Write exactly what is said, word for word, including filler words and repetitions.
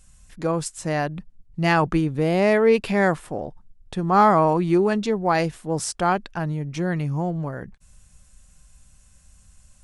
Ghost said, "Now be very careful. Tomorrow you and your wife will start on your journey homeward."